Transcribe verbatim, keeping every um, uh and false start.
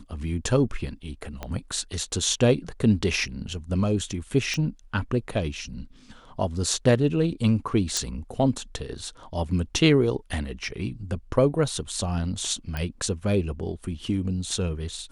of utopian economics is to state the conditions of the most efficient application of the steadily increasing quantities of material energy the progress of science makes available for human service